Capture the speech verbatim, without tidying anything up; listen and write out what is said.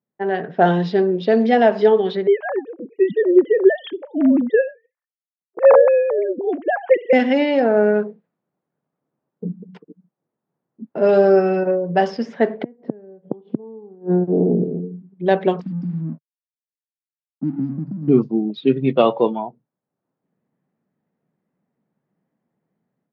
À la enfin, j'aime j'aime bien la viande en général, donc heu, je vais faire la soupe aux deux. Heu, mon plat préféré, heu heu, bah, ce serait peut-être, heu, franchement, heu, la plantain. Mmh mh. Mmh mh, mmh mh. De vous se prépare comment?